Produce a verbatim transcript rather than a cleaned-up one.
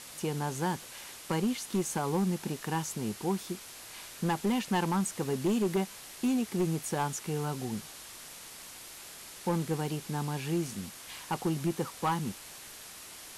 назад парижские салоны прекрасной эпохи, на пляж Нормандского берега или к Венецианской лагуне. Он говорит нам о жизни, о кульбитах памяти,